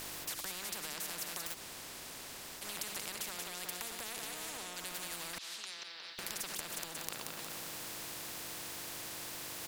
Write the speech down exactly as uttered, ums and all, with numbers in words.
sprang into this as part of, and you did the intro and you're like, I bet you, and then you were here because of Jeff Goldblum.